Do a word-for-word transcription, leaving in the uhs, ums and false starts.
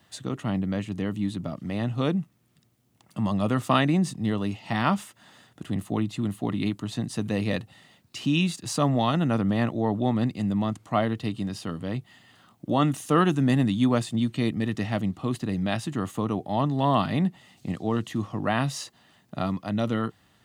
ago, trying to measure their views about manhood. Among other findings, nearly half, between forty-two and forty-eight percent, said they had teased someone, another man or woman, in the month prior to taking the survey. One-third of the men in the U S and U K admitted to having posted a message or a photo online in order to harass um, another